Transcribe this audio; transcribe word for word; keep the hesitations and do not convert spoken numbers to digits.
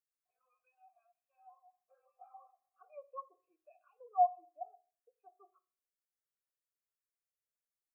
How do you duplicate that? I don't know if you can. It's just so.